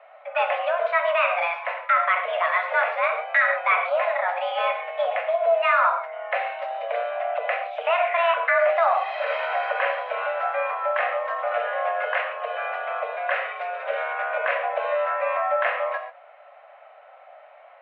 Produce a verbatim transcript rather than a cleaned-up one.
De dilluns a divendres, a partir de les dotze, amb Daniel Rodríguez i Fini Lleó. Sempre amb tu.